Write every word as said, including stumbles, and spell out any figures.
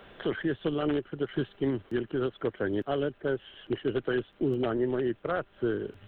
Cóż, jest to dla mnie przede wszystkim wielkie zaskoczenie, ale też myślę, że to jest uznanie mojej pracy.